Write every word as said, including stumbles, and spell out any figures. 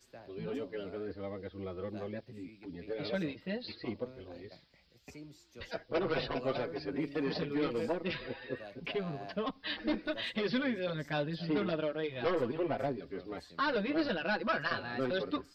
Lo digo yo, que el alcalde de Salamanca es un ladrón, no le hace ni puñetera. ¿Eso le dices? Sí, porque lo es. Bueno, pero son cosas que se dicen en el sentido del humor. Qué bruto. Eso lo dice el alcalde, es sí. un ladrón, oiga. No, lo digo en la radio, que es más. Ah, lo dices en la radio. Bueno, nada, no, entonces tú,